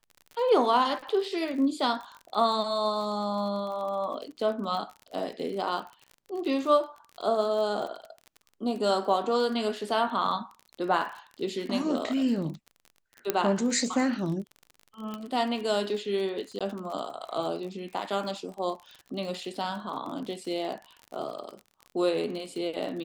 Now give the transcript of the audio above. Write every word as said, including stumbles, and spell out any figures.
它有啊，就是你想，呃，叫什么？呃，等一下啊，你比如说，呃，那个广州的那个十三行，对吧？就是那哦，个，对哦，对吧？广州十三行。嗯，但那个就是叫什么？呃，就是打仗的时候，那个十三行这些，呃，为那些